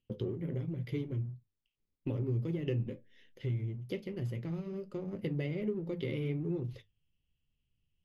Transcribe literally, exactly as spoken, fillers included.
tuổi nào đó mà khi mà mọi người có gia đình á, thì chắc chắn là sẽ có có em bé đúng không, có trẻ em đúng không.